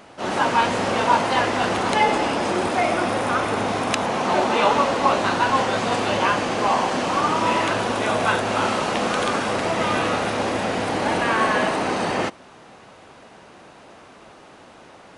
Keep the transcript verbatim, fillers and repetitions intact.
上班时间的话，这样就我们有问过他，但是我们说有压力够，对呀，没有办法。拜拜。